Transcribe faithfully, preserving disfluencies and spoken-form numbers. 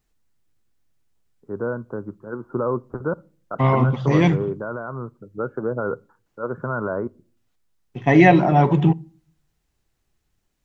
ايه ده، انت جبتها لي بسهوله قوي كده؟ اه هتفنشها ولا تخيل. ايه؟ لا لا يا عم، ما تهزرش بيها. لا عشان انا لعيب. تخيل انا كنت